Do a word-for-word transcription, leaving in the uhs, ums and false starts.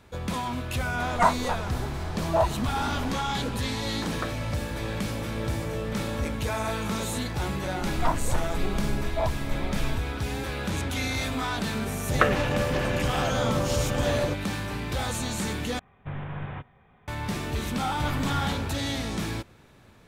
Und Karriere, ich mach mein Ding, egal was die anderen sagen. Ich geh meinen Finger gerade und schnell, das ist egal. Ich mach mein Ding.